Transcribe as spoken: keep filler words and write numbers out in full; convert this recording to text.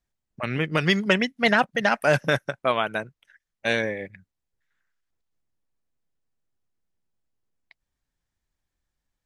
มันไม่มันไม่มันไม่ไม่นับไม่นับเออประมาณนั้นเออ